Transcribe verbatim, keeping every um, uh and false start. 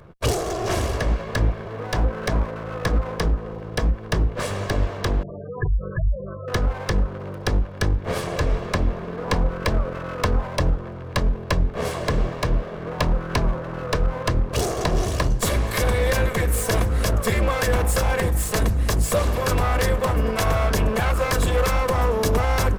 Царица, сок мой Марихуана меня зачаровала.